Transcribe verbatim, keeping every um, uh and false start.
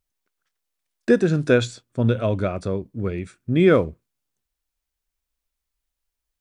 Dit is een test van de Elgato Wave Neo.